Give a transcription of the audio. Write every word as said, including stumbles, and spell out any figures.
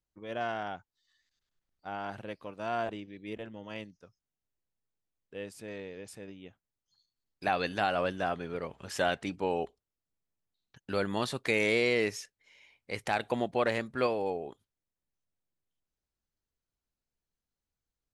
volver a, a recordar y vivir el momento de ese, de ese día. La verdad, la verdad, mi bro. O sea, tipo, lo hermoso que es estar como, por ejemplo,